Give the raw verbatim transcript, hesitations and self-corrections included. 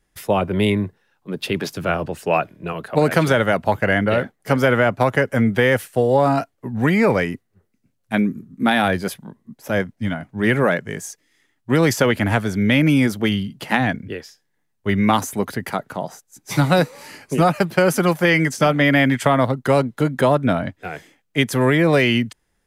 fly them in on the cheapest available flight. No accommodation. Well, it comes out of our pocket, Ando. Yeah. It comes out of our pocket, and therefore, really, and may I just say, you know, reiterate this, really so we can have as many as we can. Yes. We must look to cut costs. It's not a, it's yeah. not a personal thing. It's not me and Andy trying to, God, good God, no. No. It's really